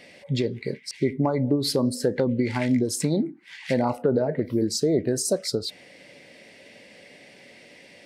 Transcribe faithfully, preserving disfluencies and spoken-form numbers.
Jenkins. It might do some setup behind the scene, and after that it will say it is successful.